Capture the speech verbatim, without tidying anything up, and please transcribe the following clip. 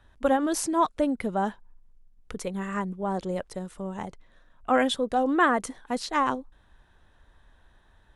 But I must not think of her," putting her hand wildly up to her forehead, "or I shall go mad, I shall."